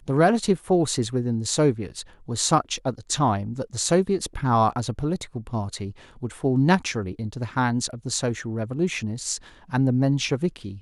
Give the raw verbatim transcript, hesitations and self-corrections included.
The relative forces within the Soviets were such at the time that the Soviets' power as a political party would fall naturally into the hands of the Social Revolutionists and the Mensheviki.